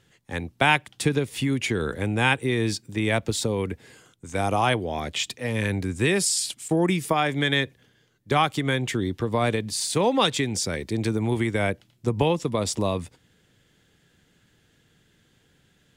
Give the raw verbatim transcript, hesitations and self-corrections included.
and Back to the Future. And that is the episode that I watched. And this forty-five minute documentary provided so much insight into the movie that the both of us love.